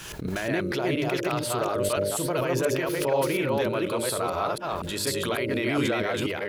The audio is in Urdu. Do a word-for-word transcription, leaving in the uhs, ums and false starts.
میں نے کلائنٹ کے تاثرات پر سپروائزر کے فوری رد عمل کو سراہا جس سے کلائنٹ نے بھی اجاگر کیا